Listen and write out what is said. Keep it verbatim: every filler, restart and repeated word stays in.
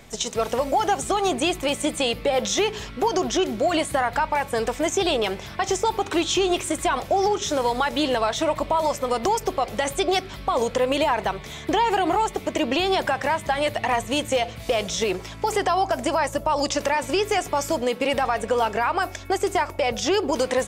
С две тысячи четвёртого года в зоне действия сетей пять джи будут жить более сорока процентов населения, а число подключений к сетям улучшенного мобильного широкополосного доступа достигнет полутора миллиарда. Драйвером роста потребления как раз станет развитие пять джи. После того, как девайсы получат развитие, способные передавать голограммы, на сетях пять джи будут развиваться